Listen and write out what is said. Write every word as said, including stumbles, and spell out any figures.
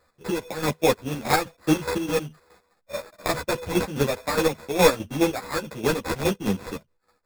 to the Final Four. He has preseason expectations of a Final Four and being the hunt to win a championship.